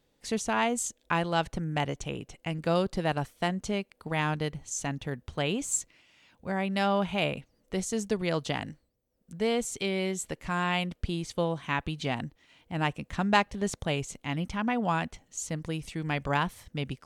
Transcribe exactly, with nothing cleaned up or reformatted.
exercise, I love to meditate and go to that authentic, grounded, centered place where I know, hey, this is the real Jen. This is the kind, peaceful, happy Jen. And I can come back to this place anytime I want, simply through my breath, maybe